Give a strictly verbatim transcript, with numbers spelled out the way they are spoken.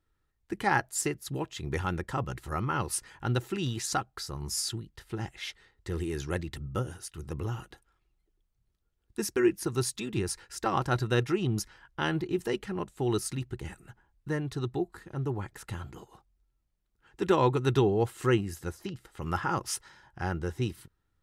The cat sits watching behind the cupboard for a mouse, and the flea sucks on sweet flesh till he is ready to burst with the blood. The spirits of the studious start out of their dreams, and if they cannot fall asleep again, then to the book and the wax candle. The dog at the door frays the thief from the house, and the thief